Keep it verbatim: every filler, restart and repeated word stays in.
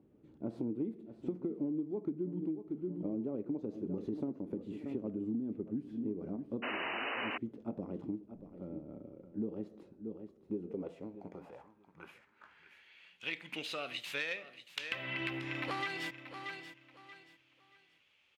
à son drift, sauf qu'on ne voit que deux boutons. Alors on me dit, mais comment ça se fait? Bah, c'est simple, en fait, il suffira de zoomer un peu plus, et voilà, hop, ensuite apparaîtront euh, le reste, le reste des automations qu'on peut faire dessus. Réécoutons ça vite fait, vite fait.